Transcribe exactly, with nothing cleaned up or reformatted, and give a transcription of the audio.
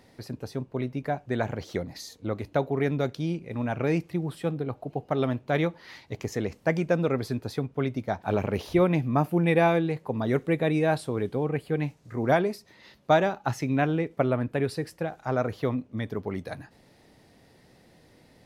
representación política de las regiones. Lo que está ocurriendo aquí en una redistribución de los cupos parlamentarios es que se le está quitando representación política a las regiones más vulnerables, con mayor precariedad, sobre todo regiones rurales, para asignarle parlamentarios extra a la región metropolitana.